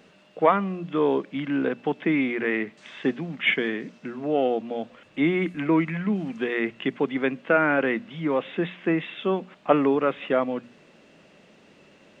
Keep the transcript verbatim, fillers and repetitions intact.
Quando il potere seduce l'uomo e lo illude che può diventare Dio a se stesso, allora siamo